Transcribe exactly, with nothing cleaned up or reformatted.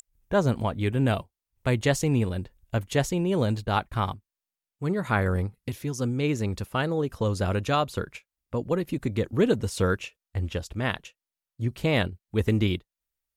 Doesn't Want You to Know by Jesse Kneeland of jesse kneeland dot com. When you're hiring, it feels amazing to finally close out a job search. But what if you could get rid of the search and just match? You can with Indeed.